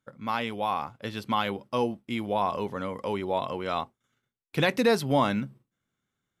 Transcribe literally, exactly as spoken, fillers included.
Maiwa. It's just my O-E-Wa over and over. O-E-Wa, O-E-A. Connected as one.